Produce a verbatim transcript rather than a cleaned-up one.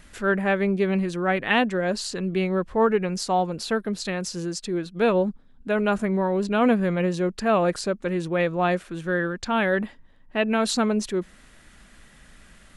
for having given his right address and being reported in solvent circumstances as to his bill, though nothing more was known of him at his hotel except that his way of life was very retired, had no summons to